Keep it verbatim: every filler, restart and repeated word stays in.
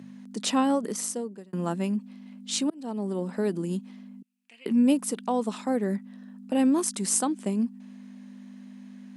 The child is so good and loving," she went on a little hurriedly, "that it makes it all the harder, but I must do something."